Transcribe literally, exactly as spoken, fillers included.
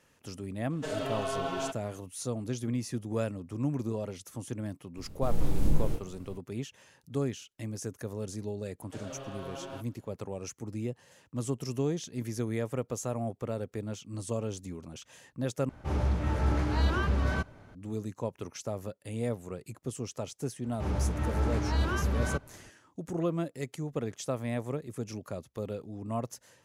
Do I N E M, em causa está a redução desde o início do ano do número de horas de funcionamento dos quatro helicópteros em todo o país. Dois em Macedo de Cavaleiros e Loulé continuam disponíveis vinte e quatro horas por dia, mas outros dois, em Viseu e Évora, passaram a operar apenas nas horas diurnas. Nesta do helicóptero que estava em Évora e que passou a estar estacionado em Macedo de Cavaleiros e vice-versa. O problema é que o aparelho que estava em Évora e foi deslocado para o norte